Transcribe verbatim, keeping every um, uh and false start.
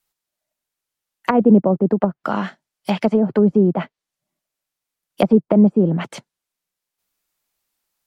Äitini poltti tupakkaa. Ehkä se johtui siitä. Ja sitten ne silmät.